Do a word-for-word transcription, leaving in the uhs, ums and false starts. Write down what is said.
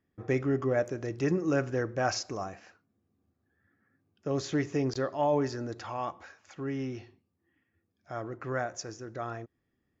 big regret that they didn't live their best life. Those three things are always in the top three uh, regrets as they're dying.